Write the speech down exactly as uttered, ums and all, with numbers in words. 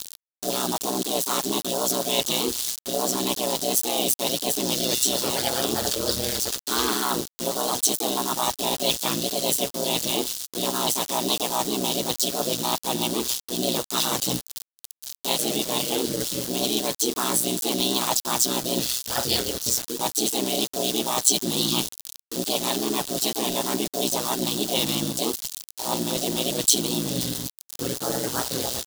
Urama Pon के साथ में क्लोज हो गए थे। क्लोज होने की वजह से इस तरीके से मेरी अच्छी हो गई। हाँ हाँ बिल्कुल अच्छे से लगा बात करे थे, एक फैमिली के जैसे पूरे थे। यहाँ ऐसा करने के बाद में मेरी बच्ची को किडनैप करने में इन्हीं लोग का हाथ है। कैसे भी करके मेरी बच्ची पाँच दिन से नहीं है, आज पाँचवा दिन। बच्ची से मेरी कोई भी बातचीत नहीं है। उनके घर में मैं पूछे तो इन लोगों भी कोई जवाब नहीं दे रहे मुझे, और मुझे मेरी बच्ची नहीं मिली।